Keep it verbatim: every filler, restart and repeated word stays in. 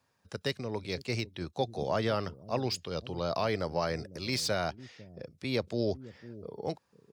että teknologia kehittyy koko ajan, alustoja tulee aina vain lisää. Pia Puu, on,